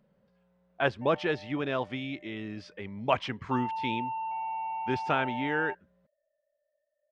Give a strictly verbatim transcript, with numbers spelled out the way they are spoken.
As much as U N L V is a much improved team this time of year,